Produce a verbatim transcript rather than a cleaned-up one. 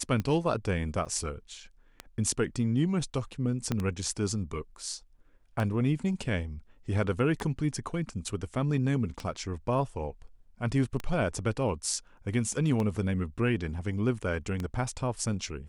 spent all that day in that search, inspecting numerous documents and registers and books, and when evening came, he had a very complete acquaintance with the family nomenclature of Barthorpe, and he was prepared to bet odds against anyone of the name of Braden having lived there during the past half-century.